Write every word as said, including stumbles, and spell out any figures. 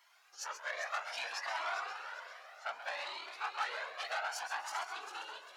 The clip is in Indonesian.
sampai akhir sekarang, sampai apa yang kita rasakan saat ini.